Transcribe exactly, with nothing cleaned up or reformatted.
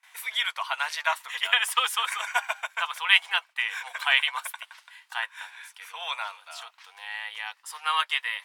すぎると鼻血出す時ある。そうそうそう多分それになってもう帰りますって帰ったんですけど。そうなんだ。ちょっとね、いやそんなわけで